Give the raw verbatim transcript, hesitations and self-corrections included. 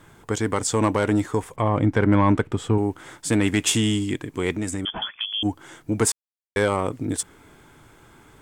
Peři Barcelona, Bayern Mnichov a Inter Milan, tak to jsou vlastně největší, nebo jedny z největších vůbec a něco.